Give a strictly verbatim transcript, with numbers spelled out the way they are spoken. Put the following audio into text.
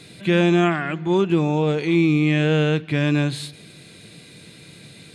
نعبد وإياك نستعين